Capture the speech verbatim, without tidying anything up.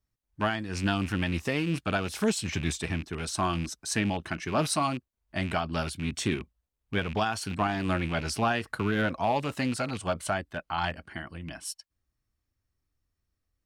Brian is known for many things, but I was first introduced to him through his songs Same Old Country Love Song and God Loves Me Too. We had a blast with Brian learning about his life, career, and all the things on his website that I apparently missed.